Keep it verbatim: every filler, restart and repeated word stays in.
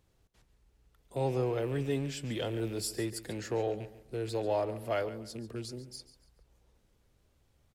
Although everything should be under the state's control, there's a lot of violence in prisons.